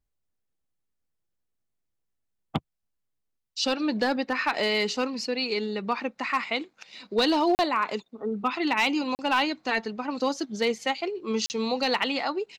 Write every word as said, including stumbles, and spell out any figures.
شرم ده بتاعها آآ شرم سوري البحر بتاعها حلو، والّا هو الع البحر العالي والموجة العالية بتاعة البحر المتوسط زي الساحل، مش الموجة العالية أوي،